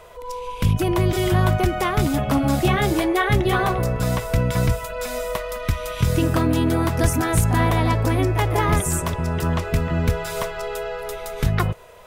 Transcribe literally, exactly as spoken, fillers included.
Y en el reloj de antaño, como de año en año, cinco minutos más para la cuenta atrás.